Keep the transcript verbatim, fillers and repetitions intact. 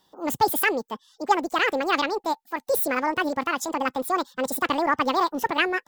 uno Space Summit in cui hanno dichiarato in maniera veramente fortissima la volontà di riportare al centro dell'attenzione la necessità per l'Europa di avere un suo programma